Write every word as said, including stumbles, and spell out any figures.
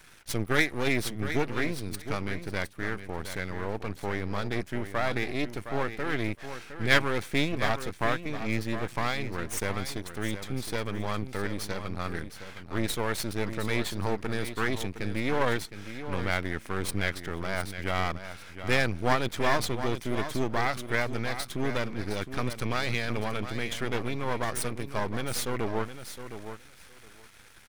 Some great ways, some good reasons to come into that career force center. We're open for you Monday through Friday, eight to four thirty. Never a fee, lots of parking, easy to find. We're at seven six three, two seven one, three seven zero zero. Resources, information, hope, and inspiration can be yours, no matter your first, next, or last job. Then, wanted to also go through the toolbox, grab the next tool that uh, comes to my hand. I wanted to make sure that we know about something called Minnesota Work.